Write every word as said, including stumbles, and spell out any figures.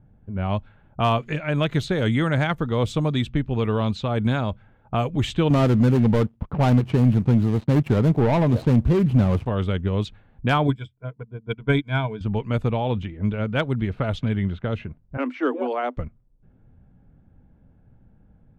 now. Uh, and like I say, a year and a half ago, some of these people that are on side now, uh, we're still not admitting about climate change and things of this nature. I think we're all on the yeah. same page now as far as that goes. Now we just, uh, the, the debate now is about methodology, and uh, that would be a fascinating discussion. And I'm sure it yeah. will happen.